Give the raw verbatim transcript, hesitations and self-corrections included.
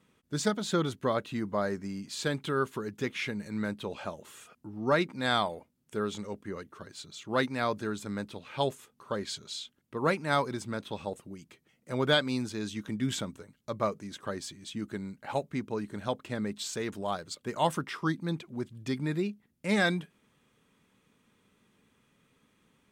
This episode is brought to you by the Center for Addiction and Mental Health. Right now, there is an opioid crisis. Right now, there is a mental health crisis. But right now, it is Mental Health Week. And what that means is you can do something about these crises. You can help people. You can help CAMH save lives. They offer treatment with dignity and